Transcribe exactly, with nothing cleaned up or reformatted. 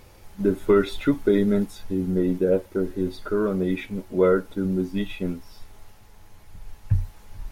The first two payments he made after his coronation were to musicians.